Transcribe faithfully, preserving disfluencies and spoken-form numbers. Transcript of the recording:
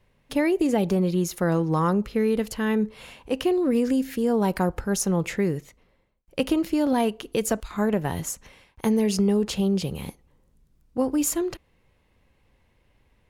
carry these identities for a long period of time, it can really feel like our personal truth. It can feel like it's a part of us and there's no changing it. What we sometimes